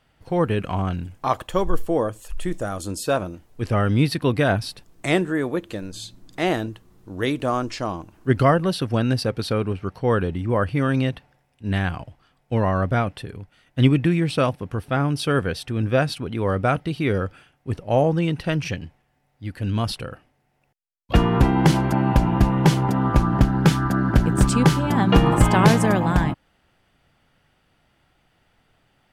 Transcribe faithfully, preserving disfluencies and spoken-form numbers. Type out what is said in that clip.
Recorded on October fourth, two thousand seven, with our musical guest, Andrea Whitkins, and Ray Don Chong. Regardless of when this episode was recorded, you are hearing it now, or are about to, and you would do yourself a profound service to invest what you are about to hear with all the intention you can muster. It's two p.m. and the stars are aligned.